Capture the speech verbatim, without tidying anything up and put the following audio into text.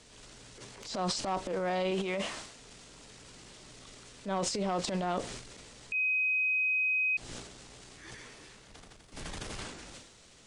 So I'll stop it right here. Now let's see how it turned out.